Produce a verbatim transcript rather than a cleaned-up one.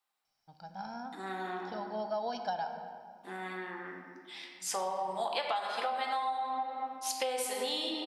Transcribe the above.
のかな、競合が多いから。うん、そう思う。やっぱあの広めのスペースに